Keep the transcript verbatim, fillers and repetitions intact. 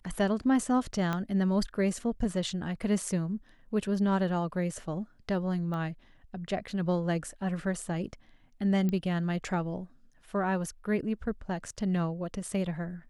I settled myself down in the most graceful position I could assume, which was not at all graceful, doubling my objectionable legs out of her sight, and then began my trouble, for I was greatly perplexed to know what to say to her.